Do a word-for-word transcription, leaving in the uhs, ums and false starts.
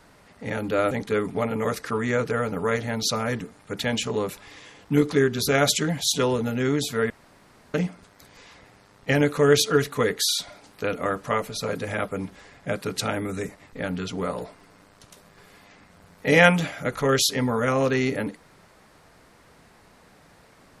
And uh, I think the one in North Korea there on the right-hand side, potential of nuclear disaster, still in the news very recently. And, of course, earthquakes that are prophesied to happen at the time of the end as well. And, of course, immorality and